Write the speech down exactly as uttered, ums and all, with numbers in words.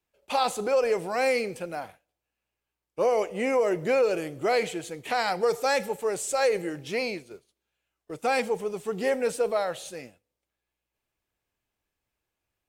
Possibility of rain tonight. Lord, you are good and gracious and kind. We're thankful for a Savior, Jesus. We're thankful for the forgiveness of our sin.